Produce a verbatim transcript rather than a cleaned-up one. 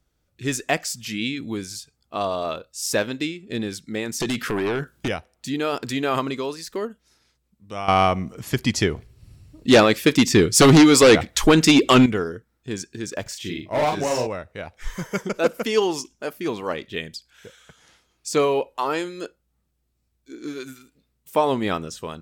his X G was uh seventy in his Man City career. Yeah. Do you know? Do you know how many goals he scored? Um, fifty-two. Yeah, like fifty-two. So he was like yeah. twenty under his his X G. Oh, I'm is, well aware. Yeah. that feels that feels right, James. Yeah. So I'm. Uh, follow me on this one.